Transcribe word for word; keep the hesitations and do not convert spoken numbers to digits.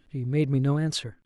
She made me no answer.